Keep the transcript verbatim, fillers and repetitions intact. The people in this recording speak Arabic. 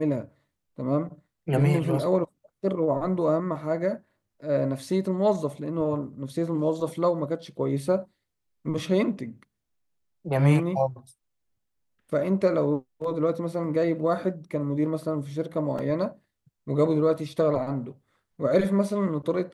منها. تمام. لان جميل في بس. الاول وفي الاخر هو عنده اهم حاجه آه، نفسيه الموظف، لانه نفسيه الموظف لو ما كانتش كويسه مش هينتج. جميل فاهمني؟ خالص. فانت لو هو دلوقتي مثلا جايب واحد كان مدير مثلا في شركه معينه، وجابه دلوقتي يشتغل عنده، وعرف مثلا ان طريقه